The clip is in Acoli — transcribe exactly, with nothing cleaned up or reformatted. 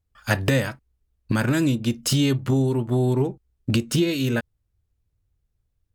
adek ma rangigi tye buruburu gitye i